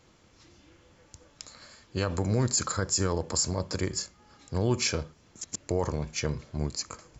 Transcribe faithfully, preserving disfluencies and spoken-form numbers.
я бы мультик хотела посмотреть но лучше порно чем мультик